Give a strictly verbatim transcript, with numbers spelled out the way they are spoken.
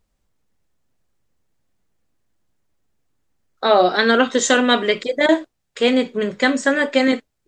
اه انا رحت شرم قبل كده، كانت من كام سنة، كانت